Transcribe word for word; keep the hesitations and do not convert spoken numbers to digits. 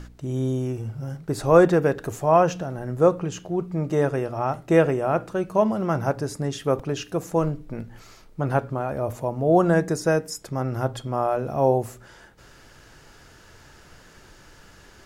Die, bis heute wird geforscht an einem wirklich guten Geriatrikum und man hat es nicht wirklich gefunden. Man hat mal auf Hormone gesetzt, man hat mal auf